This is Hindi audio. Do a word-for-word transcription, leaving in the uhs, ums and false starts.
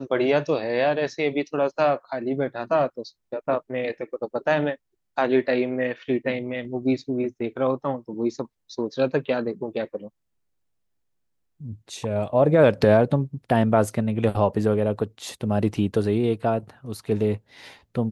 बढ़िया तो है यार। ऐसे अभी थोड़ा सा खाली बैठा था तो सोचा था अपने, तेरे को तो पता है मैं खाली टाइम में, फ्री टाइम में मूवीज वूवीज देख रहा होता हूँ, तो वही सब सोच रहा था क्या देखूं क्या करूं। अच्छा, और क्या करते हो यार तुम टाइम पास करने के लिए? हॉबीज वगैरह कुछ तुम्हारी थी तो सही एक आध, उसके लिए तुम